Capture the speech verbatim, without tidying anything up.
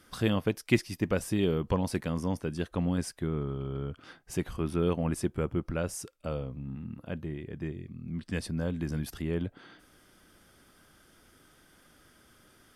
en fait, qu'est-ce qui s'était passé euh, pendant ces quinze ans, c'est-à-dire comment est-ce que euh, ces creuseurs ont laissé peu à peu place euh, à, des, à des multinationales, des industriels.